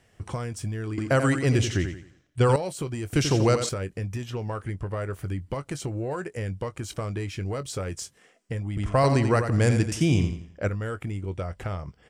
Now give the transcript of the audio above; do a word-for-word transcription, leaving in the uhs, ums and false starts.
clients in nearly every industry. They're also the official website and digital marketing provider for the Butkus Award and Butkus Foundation websites, and we proudly recommend the team at American Eagle dot com.